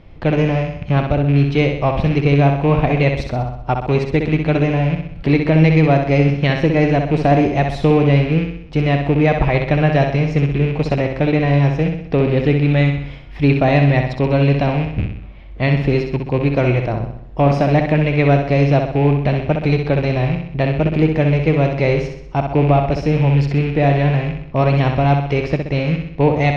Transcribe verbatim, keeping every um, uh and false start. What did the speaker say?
कर देना है। यहाँ पर नीचे ऑप्शन दिखेगा आपको हाइड ऐप्स का, आपको इस पर क्लिक कर देना है। क्लिक करने के बाद गाइज यहाँ से गाइज आपको सारी ऐप्स शो हो जाएंगी जिन्हें आपको भी आप हाइड करना चाहते हैं। सिंपली उनको सेलेक्ट कर लेना है यहाँ से। तो जैसे कि मैं फ्री फायर मैक्स को कर लेता हूँ एंड फेसबुक को भी कर लेता हूँ। और सेलेक्ट करने के बाद गाइज आपको डन पर क्लिक कर देना है। डन पर क्लिक करने के बाद गाइज आपको वापस से होम स्क्रीन पे आ जाना है और यहाँ पर आप देख सकते हैं वो ऐप